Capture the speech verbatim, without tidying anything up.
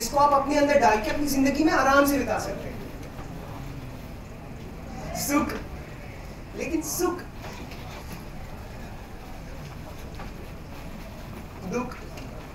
इसको आप अपने अंदर डाल के अपनी जिंदगी में आराम से बिता सकते हैं। सुख, लेकिन सुख, दुख